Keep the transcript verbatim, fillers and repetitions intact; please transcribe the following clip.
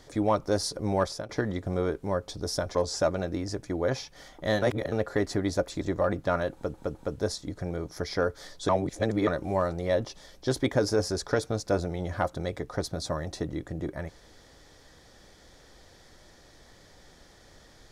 If you want this more centered, you can move it more to the central, seven of these if you wish. And, and the creativity is up to you. You've already done it, but but but this you can move for sure. So we're going to be on it more on the edge. Just because this is Christmas doesn't mean you have to make it Christmas oriented. You can do anything.